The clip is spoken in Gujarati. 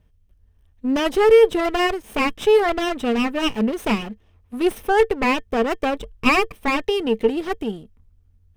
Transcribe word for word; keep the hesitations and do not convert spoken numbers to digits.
નજરે જોનાર સાક્ષીઓના જણાવ્યા અનુસાર વિસ્ફોટ બાદ તરત જ આગ ફાટી નીકળી હતી.